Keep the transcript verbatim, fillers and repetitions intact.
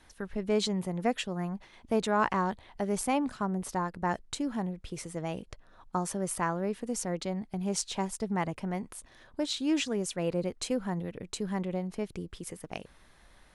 For provisions and victualling, they draw out of the same common stock about two hundred pieces of eight, also his salary for the surgeon and his chest of medicaments, which usually is rated at two hundred or two hundred fifty pieces of eight.